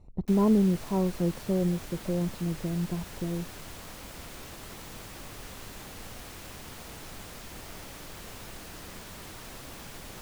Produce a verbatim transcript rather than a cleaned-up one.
but none in his household saw Mister Thornton again that day.